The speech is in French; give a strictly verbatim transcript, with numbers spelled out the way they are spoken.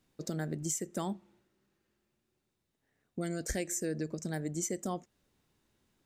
quand on avait dix-sept ans, ou à notre ex de quand on avait dix-sept ans.